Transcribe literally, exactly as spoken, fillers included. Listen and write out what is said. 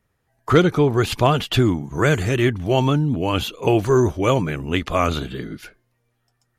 Critical response to Red-Headed Woman was overwhelmingly positive.